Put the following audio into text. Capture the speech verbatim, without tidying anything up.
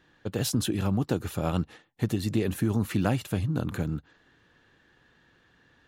stattdessen zu ihrer Mutter gefahren, hätte sie die Entführung vielleicht verhindern können.